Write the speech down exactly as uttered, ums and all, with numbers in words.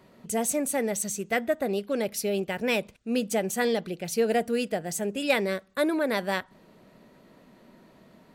ja sense necessitat de tenir connexió a internet, mitjançant l'aplicació gratuïta de Santillana anomenada